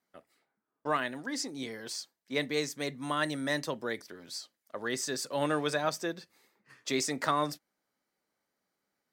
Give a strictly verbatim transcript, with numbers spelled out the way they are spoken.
Brian, in recent years, the N B A's made monumental breakthroughs. A racist owner was ousted. Jason Collins